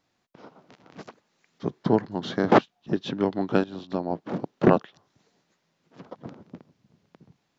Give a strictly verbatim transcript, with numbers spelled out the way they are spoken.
Saturnus, я, я тебя в магазин сдам обратно.